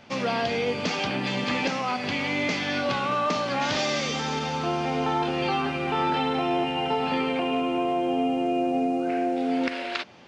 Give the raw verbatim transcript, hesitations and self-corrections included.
Right. You know I feel alright.